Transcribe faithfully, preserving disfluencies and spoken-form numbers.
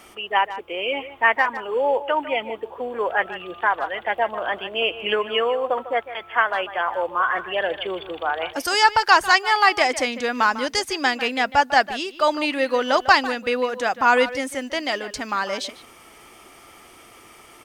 ပြီးသားဖြစ်တယ်ဒါကြောင့်မလို့တုံ့ပြန်မှုတစ်ခုလို့အန်တီယူဆပါတယ်ဒါကြောင့်မလို့အန်တီနေ့ဒီလိုမျိုးသုံးဖြတ်ချက်ချလိုက်တာဟောမှာအန်တီကတော့ကြိုးဆိုပါတယ်အစိုးရဘက်ကဆိုင်းငံ့လိုက်တဲ့အချိန်အတွင်းမှာမြို့သစ်စီမံကိန်းနဲ့ပတ်သက်ပြီးကုမ္ပဏီတွေကိုလုပ်ပိုင်ခွင့်ပေးဖို့အတွက်ဘာတွေပြင်ဆင်သင့်တယ်လို့ထင်ပါလဲရှင်